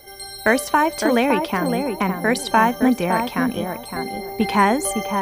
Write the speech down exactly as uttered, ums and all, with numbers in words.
First five Tulare County and First five Madera County. Because